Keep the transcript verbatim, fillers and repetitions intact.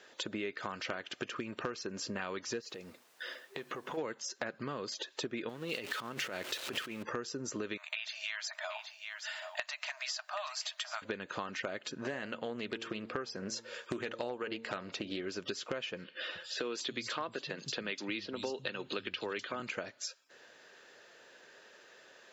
to be a contract between persons now existing. It purports, at most, to be only a contract between persons living eighty years ago, and it can be supposed to have been a contract then only between persons who had already come to years of discretion, so as to be competent to make reasonable and obligatory contracts.